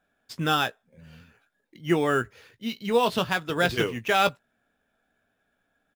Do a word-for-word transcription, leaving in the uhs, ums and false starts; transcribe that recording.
It's not your, you, you also have the rest of your job.